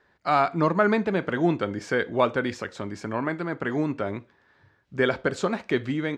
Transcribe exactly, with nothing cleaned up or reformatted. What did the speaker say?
Uh, normalmente me preguntan, dice Walter Isaacson, dice, normalmente me preguntan de las personas que viven